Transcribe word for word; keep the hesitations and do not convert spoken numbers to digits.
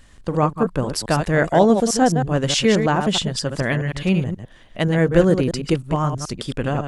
The Rockford Bills got there all of a sudden by the sheer lavishness of their entertainment and their ability to give bonds to keep it up.